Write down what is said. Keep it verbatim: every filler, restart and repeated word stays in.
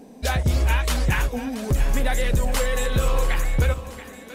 La I A I A U, mira que tú eres loca, pero